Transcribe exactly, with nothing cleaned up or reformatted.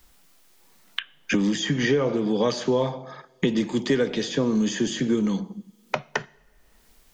Je vous suggère de vous rasseoir et d'écouter la question de Monsieur Suguenot.